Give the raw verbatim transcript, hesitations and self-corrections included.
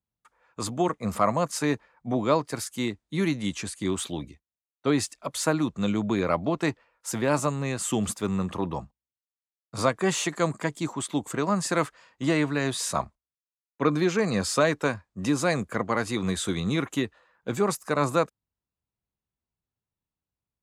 Сбор информации, бухгалтерские, юридические услуги, то есть абсолютно любые работы, связанные с умственным трудом. Заказчиком каких услуг фрилансеров я являюсь сам. Продвижение сайта, дизайн корпоративной сувенирки, верстка раздатки